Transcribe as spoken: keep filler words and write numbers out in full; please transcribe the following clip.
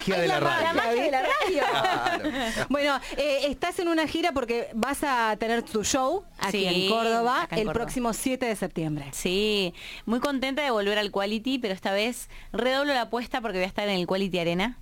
de la, la radio. La magia de la radio. Claro. Bueno, eh, estás en una gira porque vas a tener tu show aquí sí, en Córdoba en el Córdoba. próximo siete de septiembre. Sí, muy contenta de volver al Quality, pero esta vez redoblo la apuesta porque voy a estar en el Quality Arena.